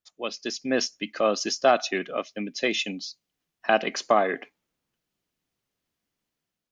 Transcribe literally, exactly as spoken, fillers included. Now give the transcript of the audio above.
was dismissed because the statute of limitations had expired.